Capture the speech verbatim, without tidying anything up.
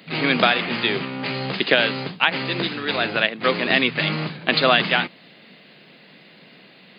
the human body can do, because I didn't even realize that I had broken anything until I got